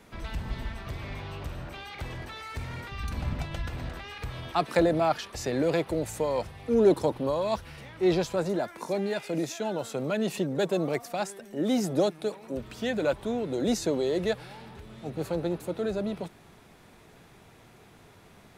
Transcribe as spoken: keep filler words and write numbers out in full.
Après les marches, c'est le réconfort ou le croque-mort. Et je choisis la première solution dans ce magnifique bed and breakfast, l'Isdot, au pied de la tour de Liseweeg. On peut faire une petite photo les amis pour